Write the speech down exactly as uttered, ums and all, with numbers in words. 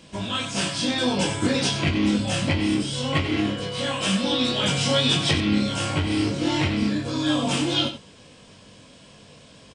Jail a bitch. Counting money like Trey.